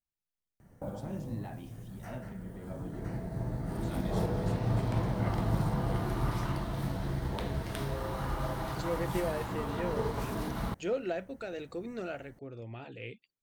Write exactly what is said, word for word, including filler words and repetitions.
¿Sabes la viciada que me he pegado yo? O sea, eso es lo que te iba a decir yo. Yo la época del COVID no la recuerdo mal, ¿eh?